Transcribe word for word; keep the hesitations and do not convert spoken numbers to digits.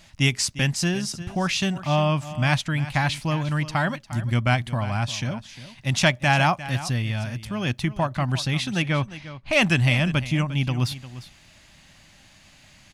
The expenses portion of mastering cash flow in retirement, you can go back to our last show and check that out. It's a uh, it's really a two-part conversation. They go hand in hand, but you don't need to listen.